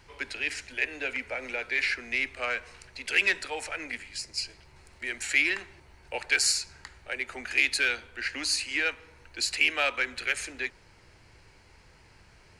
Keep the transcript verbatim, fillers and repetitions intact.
betrifft Länder wie Bangladesch und Nepal, die dringend darauf angewiesen sind. Wir empfehlen, auch das eine konkrete Beschluss hier, das Thema beim Treffen der